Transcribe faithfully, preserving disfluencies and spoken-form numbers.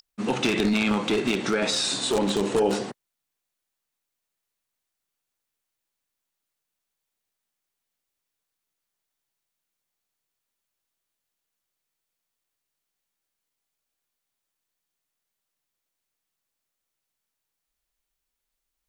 update the name, update the address, so on and so forth.